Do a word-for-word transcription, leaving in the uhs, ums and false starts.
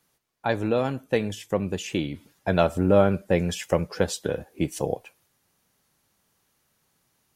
I've learned things from the sheep, and I've learned things from Krista, he thought.